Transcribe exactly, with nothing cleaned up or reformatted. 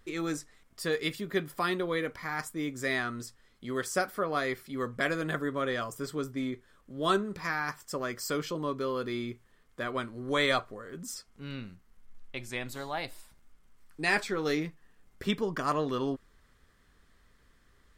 It was to, if you could find a way to pass the exams, you were set for life, you were better than everybody else. This was the one path to, like, social mobility that went way upwards. Mm. Exams are life. Naturally, people got a little...